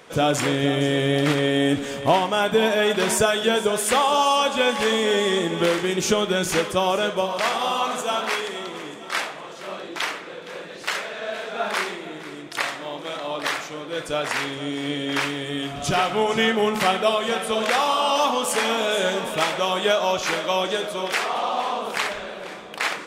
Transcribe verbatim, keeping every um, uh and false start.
تزین آمده عید سید و ساجدین، ببین شده ستاره باران زمین، تماشایی شده بهشت برین، تمام عالم شده تزین. جوونیمون فدای تو یا حسین، فدای عاشقای تو